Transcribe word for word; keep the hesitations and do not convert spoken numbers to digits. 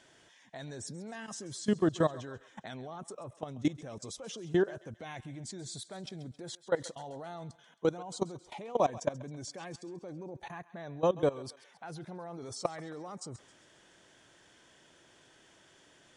and this massive supercharger and lots of fun details, especially here at the back. You can see the suspension with disc brakes all around, but then also the taillights have been disguised to look like little Pac-Man logos. As we come around to the side here, lots of